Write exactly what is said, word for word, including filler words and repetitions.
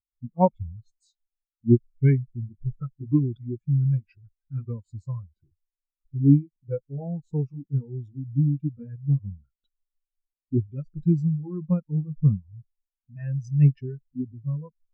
and optimists with faith in the perfectibility of human nature and of society, believed that all social ills were due to bad government. If despotism were but overthrown, man's nature would develop